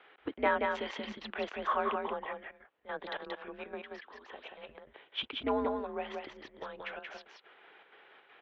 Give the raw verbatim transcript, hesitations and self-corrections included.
But now the sisters is pressing hard on her. Now the time of her marriage was close at hand. She could no longer rest in this blind trust.